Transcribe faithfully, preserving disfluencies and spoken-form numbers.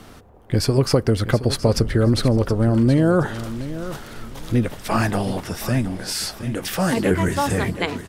Okay, so it looks like there's a couple spots up here. I'm just going to look around there. I need to find all of the things. I need to find everything.